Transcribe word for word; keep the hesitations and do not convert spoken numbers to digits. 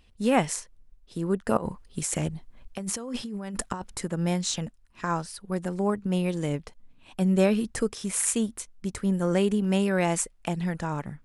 Yes, he would go, he said. And so he went up to the mansion house where the Lord Mayor lived, and there he took his seat between the Lady Mayoress and her daughter.